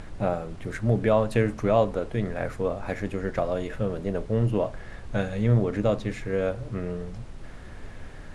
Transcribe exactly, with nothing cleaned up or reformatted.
呃，就是目标。其实主要的对你来说，还是就是找到一份稳定的工作。呃，因为我知道，其实，嗯。